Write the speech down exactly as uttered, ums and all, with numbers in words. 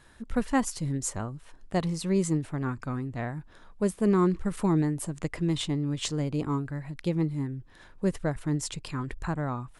professed to himself that his reason for not going there was the non-performance of the commission which Lady Ongar had given him with reference to Count Pateroff.